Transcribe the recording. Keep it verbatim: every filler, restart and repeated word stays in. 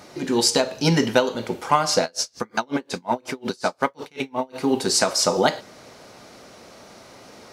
individual step in the developmental process, from element to molecule to self-replicating molecule to self-select